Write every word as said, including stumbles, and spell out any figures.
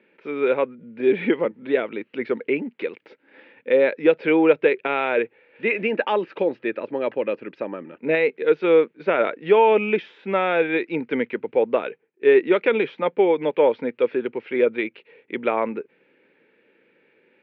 så hade det ju varit jävligt liksom enkelt. Eh, jag tror att det är... Det, det är inte alls konstigt att många poddar tar upp samma ämne. Nej, alltså så här. Jag lyssnar inte mycket på poddar. Eh, jag kan lyssna på något avsnitt av Filip och Fredrik ibland.